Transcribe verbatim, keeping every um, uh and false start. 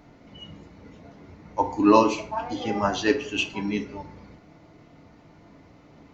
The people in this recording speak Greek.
Ο κουλός είχε μαζέψει το σκοινί του